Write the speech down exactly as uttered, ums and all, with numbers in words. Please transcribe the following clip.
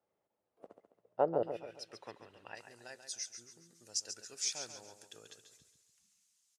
Andernfalls bekommt man am eigenen Leib zu spüren, was der Begriff Schallmauer bedeutet.